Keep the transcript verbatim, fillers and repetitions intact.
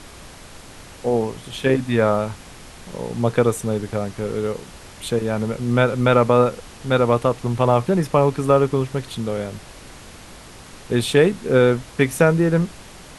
O şeydi ya. O makarasındaydı kanka. Öyle şey yani mer- merhaba merhaba tatlım falan filan İspanyol kızlarla konuşmak için de o yani. E şey e, peki sen diyelim